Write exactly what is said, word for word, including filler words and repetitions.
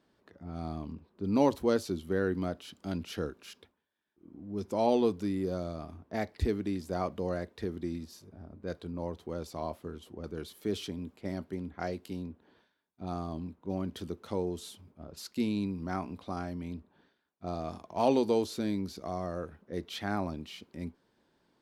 Um, the Northwest is very much unchurched. With all of the uh, activities, the outdoor activities uh, that the Northwest offers, whether it's fishing, camping, hiking, um, going to the coast, uh, skiing, mountain climbing, uh, all of those things are a challenge. And